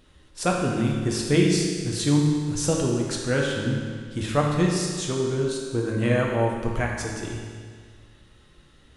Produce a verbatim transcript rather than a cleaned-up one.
Suddenly his face assumed a subtle expression. He shrugged his shoulders with an air of perplexity.